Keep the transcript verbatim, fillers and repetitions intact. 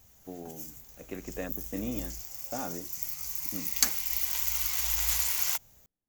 O, aquele que tem a piscininha, sabe? Hum.